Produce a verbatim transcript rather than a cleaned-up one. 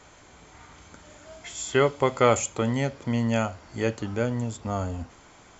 все пока что нет меня я тебя не знаю